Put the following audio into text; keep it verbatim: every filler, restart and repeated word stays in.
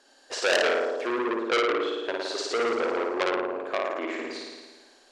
Second, through encourage and sustain them with money and contributions.